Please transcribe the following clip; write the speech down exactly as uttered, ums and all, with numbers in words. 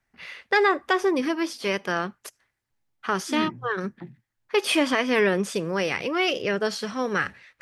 但那但是你会不会觉得好像嗯会缺少一些人情味啊？因为有的时候嘛，